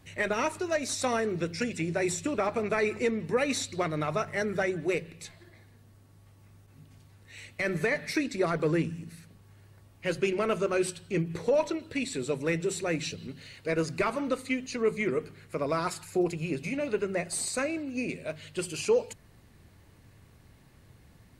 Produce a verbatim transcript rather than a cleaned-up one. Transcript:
And after they signed the treaty, they stood up and they embraced one another and they wept. And that treaty, I believe, has been one of the most important pieces of legislation that has governed the future of Europe for the last forty years. Do you know that in that same year, just a short